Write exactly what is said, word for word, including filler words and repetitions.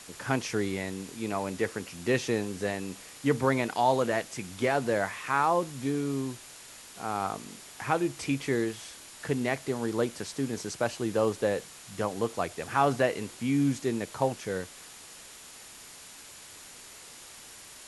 the country and, you know, and different traditions, and you're bringing all of that together. How do um, how do teachers connect and relate to students, especially those that don't look like them? How is that infused in the culture